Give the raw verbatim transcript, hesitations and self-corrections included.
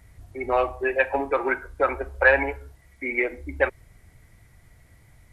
y nos, es como una organización de premios y, y